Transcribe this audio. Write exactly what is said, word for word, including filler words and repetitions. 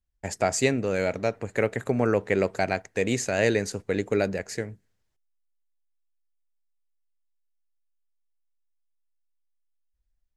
está haciendo de verdad, pues creo que es como lo que lo caracteriza a él en sus películas de acción.